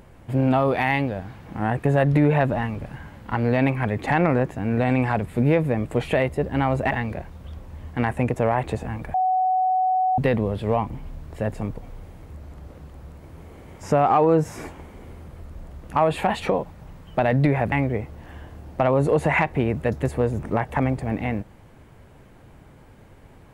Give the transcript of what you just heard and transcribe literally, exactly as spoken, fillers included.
No anger, all right, because I do have anger. I'm learning how to channel it and learning how to forgive them, frustrated, and I was angry. And I think it's a righteous anger. What I did was wrong. It's that simple. So I was, I was frustrated, but I do have angry. But I was also happy that this was like coming to an end.